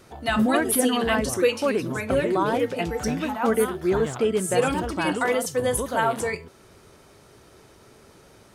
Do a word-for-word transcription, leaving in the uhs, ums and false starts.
Now, for More the scene, I'm just going to use regular live and pre-recorded real estate investing classes. You don't have to be an artist for this. Clouds are